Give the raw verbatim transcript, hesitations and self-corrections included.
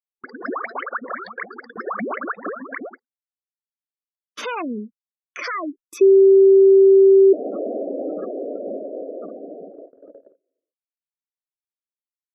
Ten. Kite.